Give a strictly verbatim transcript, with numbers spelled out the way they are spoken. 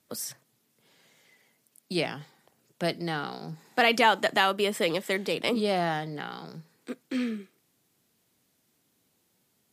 Yeah, but no. But I doubt that that would be a thing if they're dating. Yeah, no.